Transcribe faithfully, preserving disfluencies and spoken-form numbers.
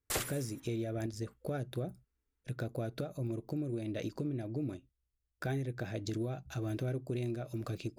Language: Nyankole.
Omukazi eryabandize kukwatwa rikakwatwa omu rukumi rwenda ikumi na gumwe kandi rikahagirwa abantu barikurenga omu kakiiko